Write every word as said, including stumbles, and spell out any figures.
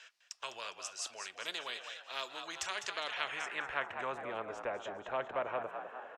Oh, well, it was this morning. But anyway, uh, we talked about how his impact goes beyond the statue. We talked about how the